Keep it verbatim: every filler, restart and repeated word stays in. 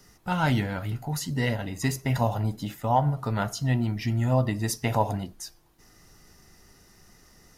Par ailleurs, il considère les Hesperornithiformes comme un synonyme junior des Hesperornithes.